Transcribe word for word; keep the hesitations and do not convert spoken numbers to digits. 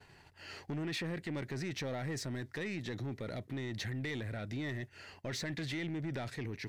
उन्होंने शहर के मरकजी चौराहे समेत कई जगहों पर अपने झंडे लहरा दिए हैं और सेंट्रल जेल में भी दाखिल हो चुके